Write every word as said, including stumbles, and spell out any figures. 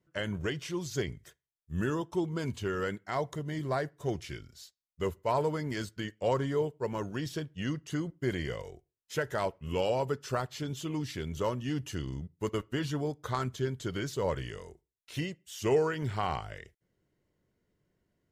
and Rachel Zink, Miracle Mentor and Alchemy Life Coaches. The following is the audio from a recent YouTube video. Check out Law of Attraction Solutions on YouTube for the visual content to this audio. Keep soaring high.